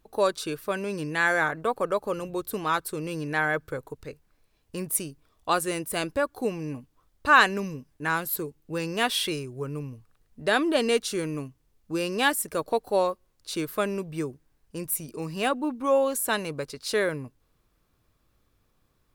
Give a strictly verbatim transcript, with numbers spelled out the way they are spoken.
kɔɔkyerefo no nyinara a dɔkɔdɔkɔ no bɔtum ato no nyinara prɛko pɛ. Nti, ɔdze ntɛmpɛ kum no paa no mu nanso wanya hwee wɔ no mu. Dɛm da n'ekyir no, wanya sikakɔkɔɔ kyerefo no bio, nti ohia bubroo sane bɛkyekyere no.